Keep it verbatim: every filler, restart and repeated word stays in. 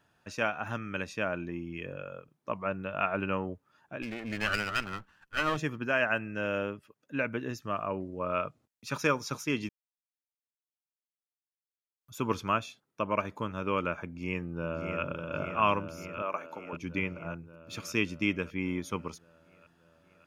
اشياء اهم الاشياء اللي طبعا اعلنوا اللي نعلن عنها. انا اول شيء في البدايه عن لعبه اسمها او شخصيه شخصيه جديده سوبر سماش. طبعا راح يكون هذول حقين ارمز راح يكون موجودين عن شخصيه جديده في سوبر سماش.